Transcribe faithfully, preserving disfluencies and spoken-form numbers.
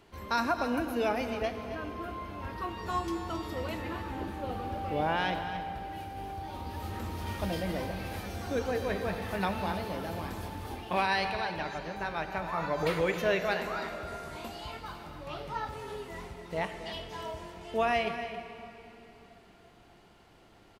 À, hấp bằng nước dừa hay gì đấy? Không, tôm, tôm sú em mới hấp bằng nước dừa. Wow. Con này nó nhảy đấy. Ui, ui, ui, ui, nó nóng quá nó nhảy ra ngoài. Wow, các bạn nhỏ còn chúng ta vào trong phòng của bối bối chơi các bạn ạ. Thế à? Wow.